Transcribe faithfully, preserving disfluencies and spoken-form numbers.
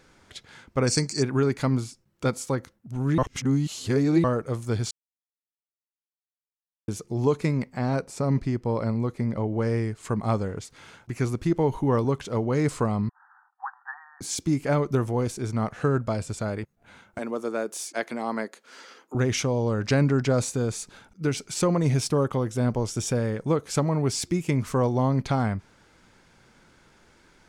But I think it really comes, that's like really part of the history is looking at some people and looking away from others, because the people who are looked away from speak out, their voice is not heard by society. And whether that's economic, racial, or gender justice, there's so many historical examples to say, look, someone was speaking for a long time.